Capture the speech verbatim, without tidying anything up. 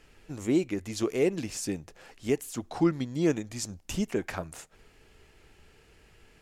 Wege, die so ähnlich sind, jetzt so kulminieren in diesem Titelkampf.